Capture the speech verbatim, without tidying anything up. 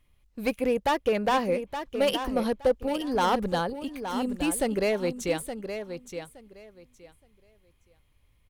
ਵਿਕਰੇਤਾ ਕਹਿੰਦਾ ਹੈ, ਮੈਂ ਇੱਕ ਮਹੱਤਵਪੂਰਨ ਲਾਭ ਨਾਲ ਇੱਕ ਕੀਮਤੀ ਸੰਗ੍ਰਹਿ ਵੇਚਿਆ।